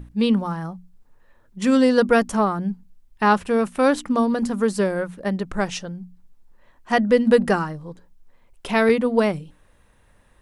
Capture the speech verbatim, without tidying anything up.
Meanwhile, Julie Le Breton, after a first moment of reserve and depression, had been beguiled, carried away.